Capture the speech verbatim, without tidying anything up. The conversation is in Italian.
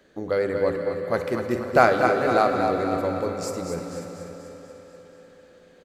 comunque avere qualche, qualche dettaglio nell'abito che mi fa un po' distinguere.